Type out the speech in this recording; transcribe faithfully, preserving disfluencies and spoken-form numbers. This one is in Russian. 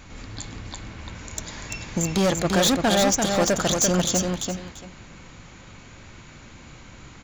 сбер покажи пожалуйста фото картинки